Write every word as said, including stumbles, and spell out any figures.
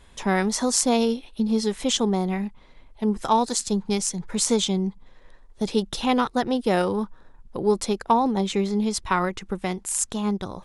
terms he'll say, in his official manner, and with all distinctness and precision, that he cannot let me go, but will take all measures in his power to prevent scandal.